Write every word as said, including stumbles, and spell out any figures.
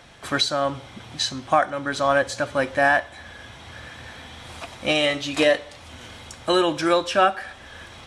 for some some part numbers on it, stuff like that. And you get a little drill chuck